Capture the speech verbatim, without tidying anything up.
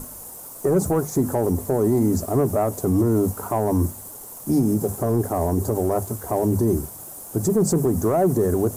In this worksheet called Employees, I'm about to move column E, the phone column, to the left of column D. But you can simply drag data with